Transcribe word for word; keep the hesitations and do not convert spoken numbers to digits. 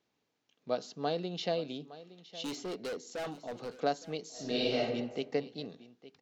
But smiling shyly, she said that some of her classmates may have been taken in.